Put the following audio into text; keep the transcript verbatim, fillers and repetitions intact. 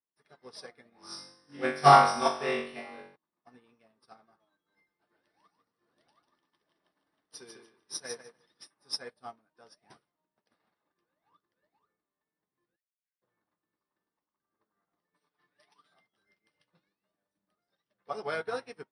a couple of seconds when time's not being counted on the in-game timer to save to save time when it does count. By the way, I've got to give a